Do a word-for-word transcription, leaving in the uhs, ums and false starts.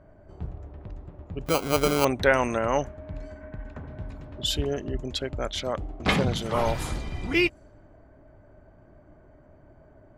We don't have anyone down now. You see it? You can take that shot and finish it off. We